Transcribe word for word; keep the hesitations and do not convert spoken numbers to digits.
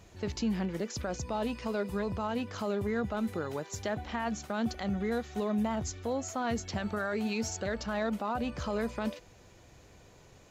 fifteen hundred Express Body Color Grill Body Color Rear Bumper with step pads front and rear floor mats full size temporary use spare tire Body Color Front